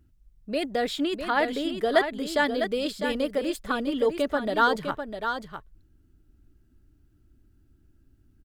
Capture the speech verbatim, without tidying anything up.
में दर्शनी थाह्‌र लेई गलत दिशा निर्देश देने करी स्थानी लोकें पर नराज हा।